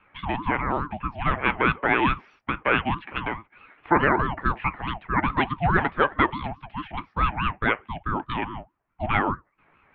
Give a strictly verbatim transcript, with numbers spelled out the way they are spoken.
in general, because you don't have that bias, that baggage kind of from our own culture coming toward it. Like, if you want to talk about the institution of slavery and black people in, you know,